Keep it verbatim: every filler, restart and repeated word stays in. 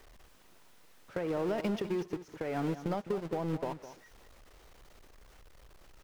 Crayola introduced its crayons not with one box,